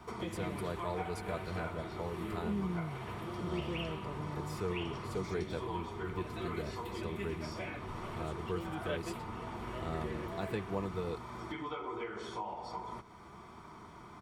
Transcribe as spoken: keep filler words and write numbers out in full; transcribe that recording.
It seems like all of us got to have that quality time. It's so so great that we, we get to do that, celebrating uh, the birth of Christ. Um, I think one of the people that were there saw something.